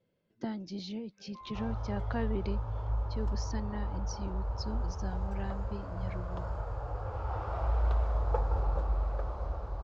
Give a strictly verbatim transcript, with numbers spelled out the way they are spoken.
yatangije icyiciro cya kabiri cyo gusana inzibutso za Murambi Nyarubuye